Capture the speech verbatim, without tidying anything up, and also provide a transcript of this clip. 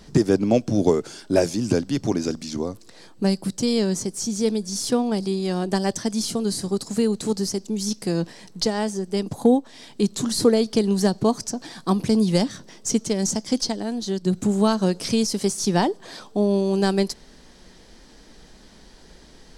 événement pour euh, la ville d'Albi et pour les Albigeois? Bah écoutez, euh, cette sixième édition, elle est euh, dans la tradition de se retrouver autour de cette musique euh, jazz, d'impro et tout le soleil qu'elle nous apporte en plein hiver. C'était un sacré challenge de pouvoir euh, créer ce festival. On a maintenant